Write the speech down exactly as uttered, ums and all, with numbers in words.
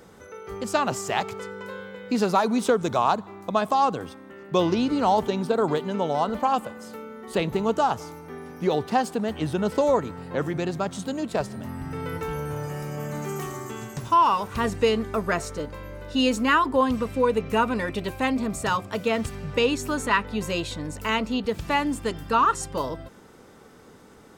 It's not a sect. He says, I, we serve the God of my fathers, believing all things that are written in the law and the prophets. Same thing with us. The Old Testament is an authority, every bit as much as the New Testament. Paul has been arrested. He is now going before the governor to defend himself against baseless accusations, and he defends the gospel